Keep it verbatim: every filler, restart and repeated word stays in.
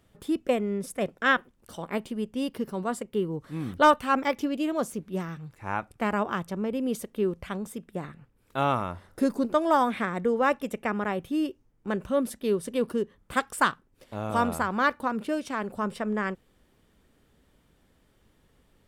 ที่เป็น step up ของ activity คือคำว่า skill เราทำ activity ทั้งหมดสิบอย่างแต่เราอาจจะไม่ได้มีสกิลทั้งสิบอย่างคือคุณต้องลองหาดูว่ากิจกรรมอะไรที่มันเพิ่มสกิลสกิลคือทักษะความสามารถความเชี่ยวชาญความชำนาญ